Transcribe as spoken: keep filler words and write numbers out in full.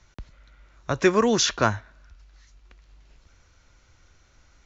а ты врушка